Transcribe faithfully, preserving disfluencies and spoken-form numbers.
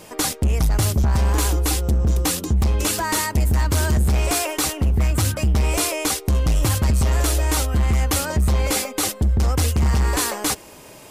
Cabeça no falso. E parabéns pra você que me fez entender que minha paixão não é você. Obrigado.